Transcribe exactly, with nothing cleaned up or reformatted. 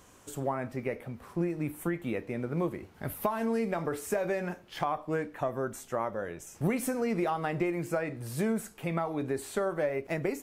Just wanted to get completely freaky at the end of the movie. And finally, number seven, chocolate covered strawberries. Recently, the online dating site Zeus came out with this survey, and basically